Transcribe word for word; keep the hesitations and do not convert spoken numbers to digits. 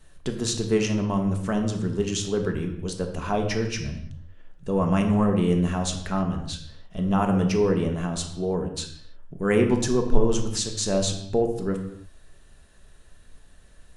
of this division among the Friends of Religious Liberty was that the High Churchmen, though a minority in the House of Commons and not a majority in the House of Lords, were able to oppose with success both the